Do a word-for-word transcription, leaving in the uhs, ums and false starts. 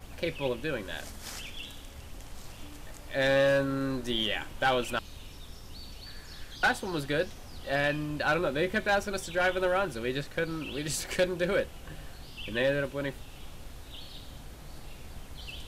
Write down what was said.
capable of doing that. And yeah, that was not. Last one was good, and I don't know. They kept asking us to drive in the runs, and we just couldn't. We just couldn't do it, and they ended up winning.